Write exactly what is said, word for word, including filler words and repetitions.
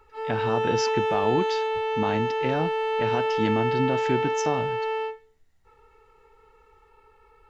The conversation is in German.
Er habe es gebaut, meint er, er hat jemanden dafür bezahlt.